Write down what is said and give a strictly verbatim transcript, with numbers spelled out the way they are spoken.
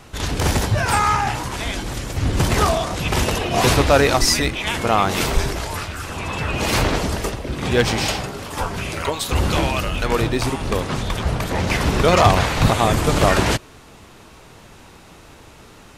Jde to tady asi bránit. Ježiš. Konstruktor, neboli disruptor. Kdo hrál? Haha, kdo hrál?